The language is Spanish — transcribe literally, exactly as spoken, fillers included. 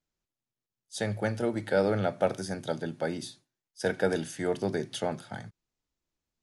Se encuentra ubicado en la parte central del país, cerca del fiordo de Trondheim.